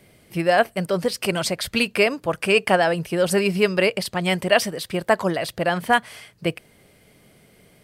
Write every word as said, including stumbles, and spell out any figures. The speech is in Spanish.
Entonces, que nos expliquen por qué cada veintidós de diciembre España entera se despierta con la esperanza de que